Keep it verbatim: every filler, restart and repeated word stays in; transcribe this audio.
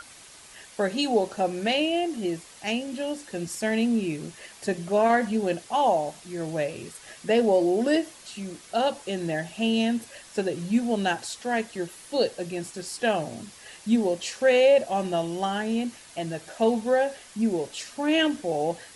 For he will command his angels concerning you to guard you in all your ways. They will lift you up in their hands so that you will not strike your foot against a stone. You will tread on the lion and the cobra. You will trample